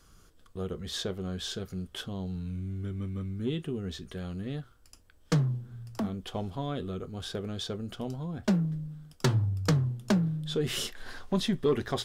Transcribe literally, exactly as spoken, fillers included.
Load up my seven oh seven tom mid, where is it down here? And tom high, load up my seven oh seven tom high. So once you've built a custom